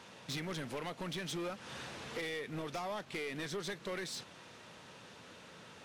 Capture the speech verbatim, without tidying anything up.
hicimos en forma concienzuda, eh, nos daba que en esos sectores